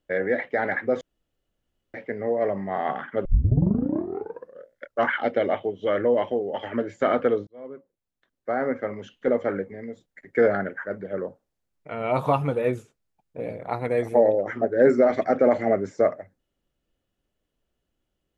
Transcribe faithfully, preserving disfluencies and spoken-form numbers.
بيحكي عن احداث، بيحكي ان هو لما احمد راح قتل اخو الظابط، اللي هو اخو اخو احمد السقا قتل الظابط، فاهم؟ فالمشكله فالاتنين كده يعني. الحاجات دي حلوه. آه، اخو احمد عز. آه، احمد عز. اخو احمد عز أخ- قتل اخو احمد السقا.